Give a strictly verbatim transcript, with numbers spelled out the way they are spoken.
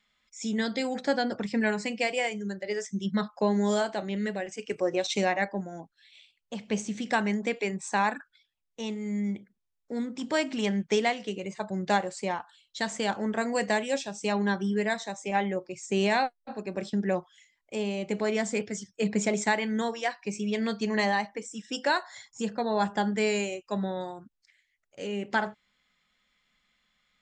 Si no te gusta tanto, por ejemplo, no sé en qué área de indumentaria te sentís más cómoda, también me parece que podrías llegar a como específicamente pensar en un tipo de clientela al que querés apuntar, o sea, ya sea un rango etario, ya sea una vibra, ya sea lo que sea, porque por ejemplo, eh, te podrías espe- especializar en novias que si bien no tiene una edad específica, sí es como bastante como eh,